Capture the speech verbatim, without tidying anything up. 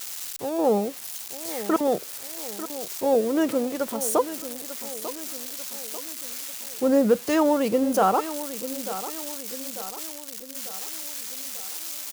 어. 그럼, 그럼, 어, 오늘 경기도 봤어? 오늘 경기도 봤어? 오늘 몇 대 영으로 이겼는지 알아?